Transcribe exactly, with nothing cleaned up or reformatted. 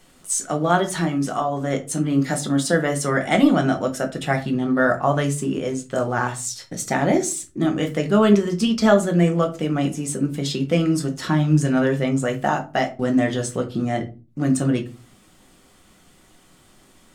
a lot of times all that somebody in customer service or anyone that looks up the tracking number, all they see is the last status. Now, if they go into the details and they look, they might see some fishy things with times and other things like that. But when they're just looking at when somebody